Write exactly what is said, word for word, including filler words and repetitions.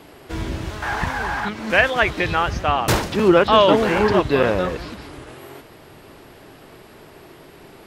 That like did not stop. Dude, I just oh, don't that.